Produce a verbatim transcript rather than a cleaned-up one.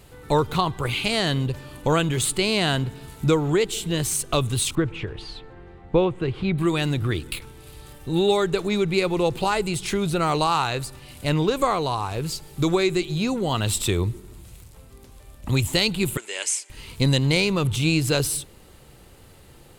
or comprehend or understand the richness of the Scriptures, both the Hebrew and the Greek. Lord, that we would be able to apply these truths in our lives and live our lives the way that you want us to. We thank you for this. In the name of Jesus,